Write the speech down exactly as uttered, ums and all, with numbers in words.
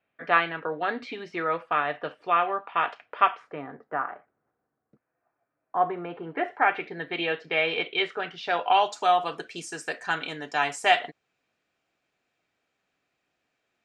die number one two zero five, the Flower Pot Pop Stand die. I'll be making this project in the video today. It is going to show all twelve of the pieces that come in the die set.